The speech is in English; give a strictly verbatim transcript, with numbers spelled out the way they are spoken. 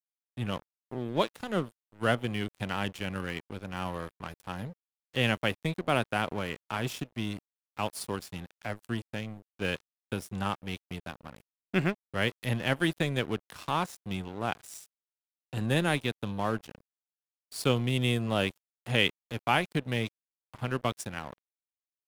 you know, what kind of revenue can I generate with an hour of my time? And if I think about it that way, I should be outsourcing everything that does not make me that money, mm-hmm. right? And everything that would cost me less. And then I get the margin. So meaning like, hey, if I could make one hundred bucks an hour